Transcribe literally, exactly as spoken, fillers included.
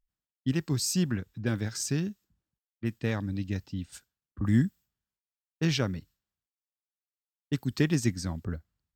il est possible d'inverser les termes négatifs plus et jamais. Écoutez les exemples.